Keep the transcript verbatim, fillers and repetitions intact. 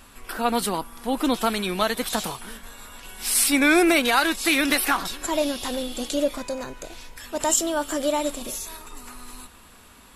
彼女は僕のために生まれてきたと、死ぬ運命にあるって言うんですか？彼のためにできることなんて私には限られてる。